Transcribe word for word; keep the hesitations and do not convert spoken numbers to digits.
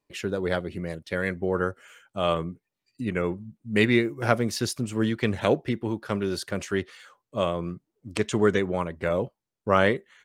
sure that we have a humanitarian border. Um, you know, maybe having systems where you can help people who come to this country um, get to where they want to go, right?